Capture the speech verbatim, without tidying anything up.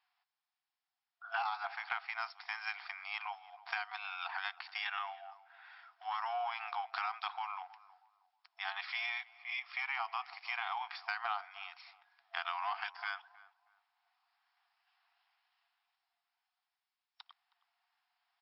على فكرة في ناس بتنزل في النيل وبتعمل حاجات كتيرة و... وروينج والكلام ده كله. يعني في في في رياضات كتيرة قوي بتتعمل على النيل. يعني لو الواحد فاهم